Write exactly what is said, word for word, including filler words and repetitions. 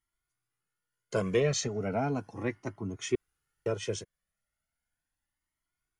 També assegurarà la correcta connexió amb les xarxes elèctriques.